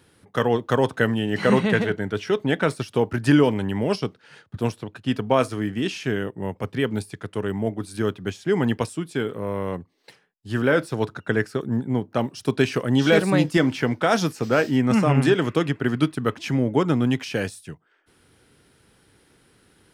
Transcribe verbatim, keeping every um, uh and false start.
Коро короткое мнение, короткий ответ на этот счет. Мне кажется, что определенно не может, потому что какие-то базовые вещи, э, потребности, которые могут сделать тебя счастливым, они, по сути, э, являются, вот как Олег сказал, н ну, там что-то еще. Они являются не Ширмой. тем, чем кажется, да, и на самом Мгм. деле в итоге приведут тебя к чему угодно, но не к счастью.